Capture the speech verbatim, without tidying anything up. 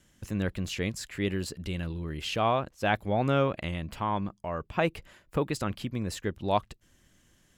Within their constraints, creators Dana Lurie-Shaw, Zach Walno, and Tom R. Pike focused on keeping the script locked